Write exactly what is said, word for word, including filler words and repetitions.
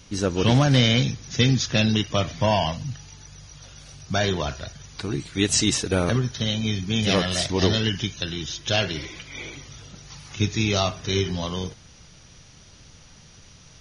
So many things can be performed by water. Tolik věcí se dá Everything is being analytically studied. Kiti, Aptej, Moro.